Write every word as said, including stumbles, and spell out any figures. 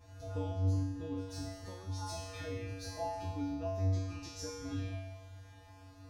Bombs and bullets and forests and caves, often with nothing to eat except meat.